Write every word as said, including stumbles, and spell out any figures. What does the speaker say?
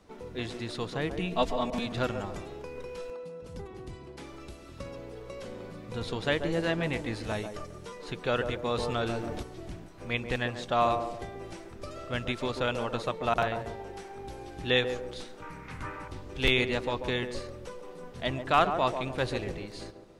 is the Society of Ampi Jharna. The society has amenities like security personnel, maintenance staff, twenty-four seven water supply, lifts, play area for kids, and car parking facilities.